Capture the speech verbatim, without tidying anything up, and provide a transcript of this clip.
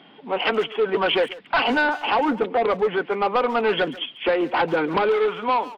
ما نحبش تصير لي مشاكل. احنا حاولت نقرب وجهه النظر ما نجمتش، شيء يتعدى مالوريزمون